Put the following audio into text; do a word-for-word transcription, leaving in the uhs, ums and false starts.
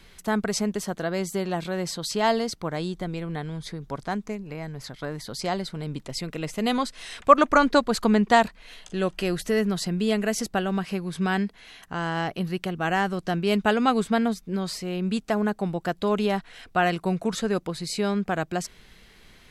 Están presentes a través de las redes sociales, por ahí también un anuncio importante, lean nuestras redes sociales, una invitación que les tenemos. Por lo pronto, pues comentar lo que ustedes nos envían. Gracias Paloma G. Guzmán, a Enrique Alvarado también. Paloma Guzmán nos, nos invita a una convocatoria para el concurso de oposición para Plaza